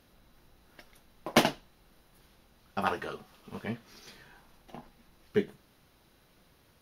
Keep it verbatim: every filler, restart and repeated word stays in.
I've had a go, okay? Big